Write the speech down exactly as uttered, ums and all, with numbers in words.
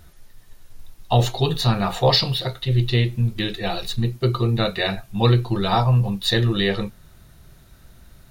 Aufgrund seiner Forschungsaktivitäten gilt er als Mitbegründer der molekularen und zellulären